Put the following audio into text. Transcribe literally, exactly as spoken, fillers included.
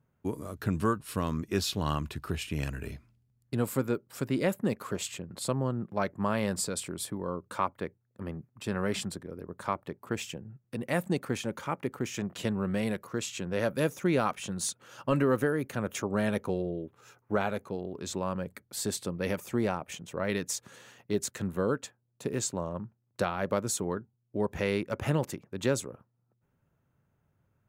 convert from Islam to Christianity? You know, for the for the ethnic Christian, someone like my ancestors who are Coptic, I mean, generations ago, they were Coptic Christian. An ethnic Christian, a Coptic Christian can remain a Christian. They have they have three options under a very kind of tyrannical, radical Islamic system. They have three options, right? It's it's convert to Islam, die by the sword, or pay a penalty, the jizya.